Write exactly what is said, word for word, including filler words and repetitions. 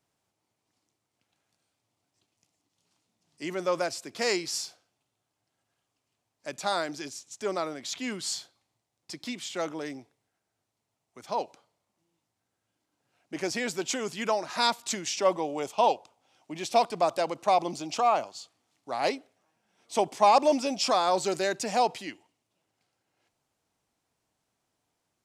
Even though that's the case, at times it's still not an excuse to keep struggling with hope. Because here's the truth, you don't have to struggle with hope. We just talked about that with problems and trials, right? So problems and trials are there to help you.